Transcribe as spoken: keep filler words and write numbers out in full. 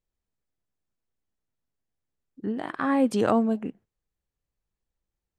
لا عادي، اه مج...